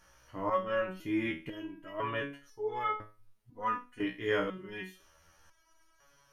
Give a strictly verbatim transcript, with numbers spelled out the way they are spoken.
Haben Sie denn damit vor, wandte er sich